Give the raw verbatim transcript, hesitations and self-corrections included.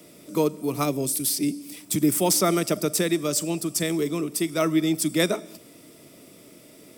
God will have us to see. Today, First Samuel chapter thirty, verse one to ten, we're going to take that reading together.